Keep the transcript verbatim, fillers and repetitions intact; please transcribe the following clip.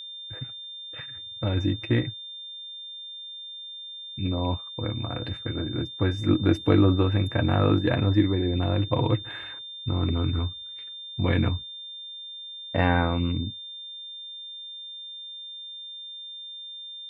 Así que, no, fue madre, pero después, después los dos encanados ya no sirve de nada el favor. No, no, no. Bueno, am,